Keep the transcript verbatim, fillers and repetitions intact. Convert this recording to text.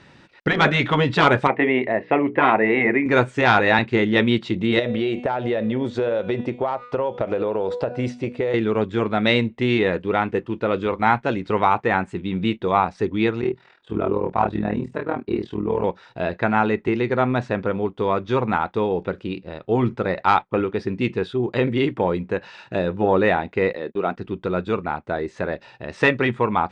Prima di cominciare fatemi eh, salutare e ringraziare anche gli amici di N B A Italia News ventiquattro per le loro statistiche, i loro aggiornamenti eh, durante tutta la giornata, li trovate, anzi vi invito a seguirli sulla loro pagina Instagram e sul loro eh, canale Telegram, sempre molto aggiornato per chi eh, oltre a quello che sentite su N B A Point eh, vuole anche eh, durante tutta la giornata essere eh, sempre informato